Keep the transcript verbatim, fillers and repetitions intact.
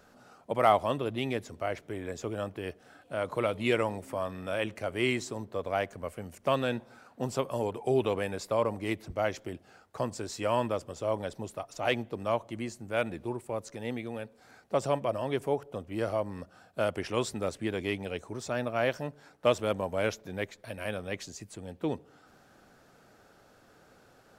Aber auch andere Dinge, zum Beispiel eine sogenannte äh, Kolladierung von L K Ws unter drei Komma fünf Tonnen und so, oder, oder wenn es darum geht, zum Beispiel Konzession, dass man sagen, es muss das Eigentum nachgewiesen werden, die Durchfahrtsgenehmigungen, das haben wir angefochten und wir haben äh, beschlossen, dass wir dagegen Rekurs einreichen. Das werden wir aber erst in, in einer der nächsten Sitzungen tun.